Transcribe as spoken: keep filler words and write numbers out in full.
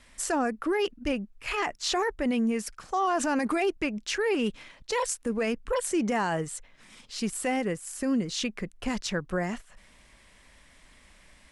saw a great big cat sharpening his claws on a great big tree, just the way Pussy does," she said as soon as she could catch her breath.